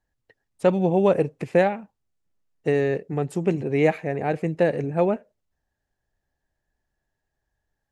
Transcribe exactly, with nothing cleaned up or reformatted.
سببه هو ارتفاع آه، منسوب الرياح. يعني عارف انت الهواء